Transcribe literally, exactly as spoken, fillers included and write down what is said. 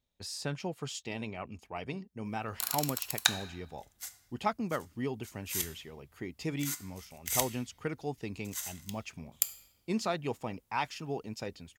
essential for standing out and thriving, no matter how much technology evolves. We're talking about real differentiators here, like creativity, emotional intelligence, critical thinking, and much more. Inside, you'll find actionable insights and